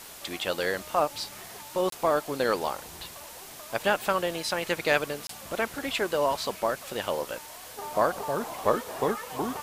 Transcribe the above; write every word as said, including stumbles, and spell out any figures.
to each other, and pups both bark when they're alarmed. I've not found any scientific evidence, but I'm pretty sure they'll also bark for the hell of it. Bark, bark, bark, bark, bark.